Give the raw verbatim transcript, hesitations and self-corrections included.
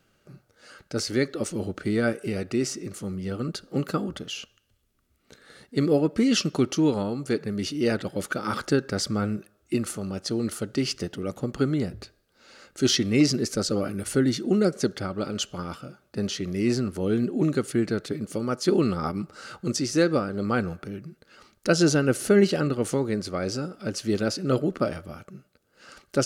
Das wirkt auf Europäer eher desinformierend und chaotisch. Im europäischen Kulturraum wird nämlich eher darauf geachtet, dass man Informationen verdichtet oder komprimiert. Für Chinesen ist das aber eine völlig unakzeptable Ansprache, denn Chinesen wollen ungefilterte Informationen haben und sich selber eine Meinung bilden. Das ist eine völlig andere Vorgehensweise, als wir das in Europa erwarten. Das